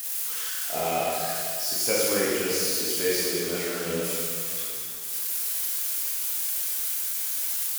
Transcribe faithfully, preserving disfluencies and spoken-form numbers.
Uh, success rate just is basically a measurement of